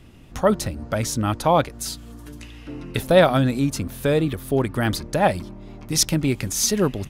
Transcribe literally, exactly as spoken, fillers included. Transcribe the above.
protein based on our targets. If they are only eating thirty to forty grams a day, this can be a considerable